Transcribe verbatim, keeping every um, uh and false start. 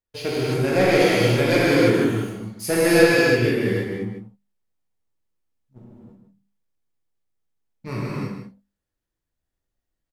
yaşadınız, neler yaşadınız, neler görüyorsunuz? Sen neler söyleyeceksin? Hmm.